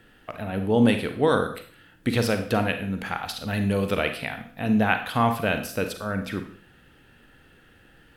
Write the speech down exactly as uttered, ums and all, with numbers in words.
and I will make it work because I've done it in the past and I know that I can. And that confidence that's earned through